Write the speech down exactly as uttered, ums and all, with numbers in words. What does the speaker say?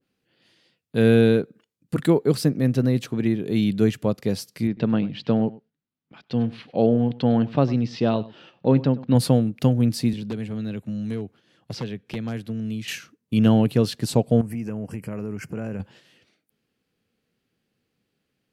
Uh, porque eu, eu recentemente andei a descobrir aí dois podcasts que também estão, estão, ou estão em fase inicial, ou então que não são tão conhecidos da mesma maneira como o meu, ou seja, que é mais de um nicho e não aqueles que só convidam o Ricardo Araújo Pereira